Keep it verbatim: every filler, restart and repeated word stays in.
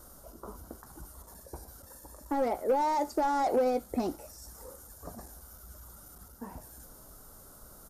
Okay, let's start with pink. Alright.